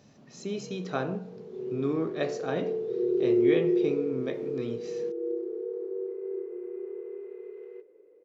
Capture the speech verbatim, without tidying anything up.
C C Tan, Noor S I, and Yuen Peng Mcneice.